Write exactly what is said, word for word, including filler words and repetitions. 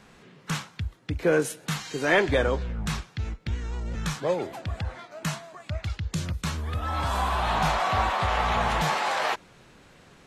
Because, because I am ghetto. Whoa.